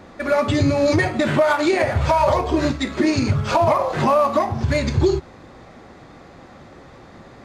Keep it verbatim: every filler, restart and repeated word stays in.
Les blancs qui nous mettent des barrières, entre nous c'est pire, entre quand on fait des coups.